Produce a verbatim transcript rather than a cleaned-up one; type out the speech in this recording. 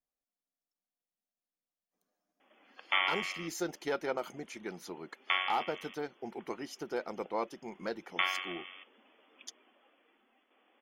Anschließend kehrte er nach Michigan zurück, arbeitete und unterrichtete an der dortigen Medical School.